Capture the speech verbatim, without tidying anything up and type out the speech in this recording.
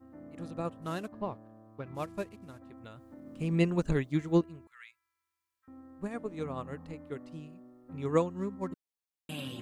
It was about nine o'clock when Marfa Ignatyevna came in with her usual inquiry. "Where will your honor take your tea? In your own room or